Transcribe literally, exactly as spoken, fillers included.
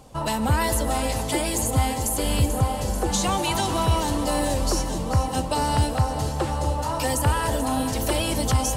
We're miles away, a place never seen. Show me the wonders above, 'cause I don't need your favor, just